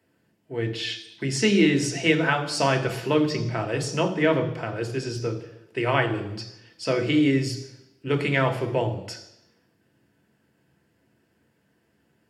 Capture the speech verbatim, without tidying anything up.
which we see is him outside the floating palace, not the other palace. This is the, the island. So he is looking out for Bond.